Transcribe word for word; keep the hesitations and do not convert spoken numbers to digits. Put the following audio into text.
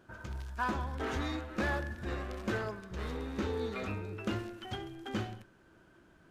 How treat that big girl mean?